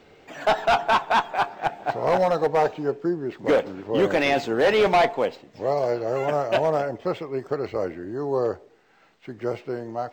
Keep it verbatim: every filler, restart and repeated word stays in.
So I want to go back to your previous question. Good. You can answer any of my questions. Well, I, I want to I want to implicitly criticize you. You were suggesting Max